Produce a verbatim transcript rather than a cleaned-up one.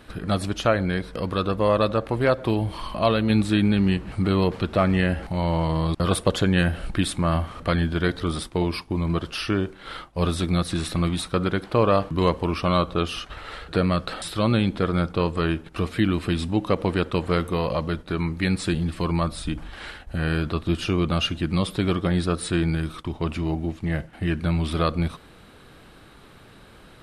nadzwyczajnych obradowała Rada Powiatu, ale między innymi było pytanie o rozpatrzenie pisma pani dyrektor Zespołu Szkół numer trzy o rezygnacji ze stanowiska dyrektora. Była poruszana też temat strony internetowej, profilu Facebooka powiatowego, aby tym więcej informacji dotyczyły naszych jednostek organizacyjnych. Tu chodziło głównie jednemu z radnych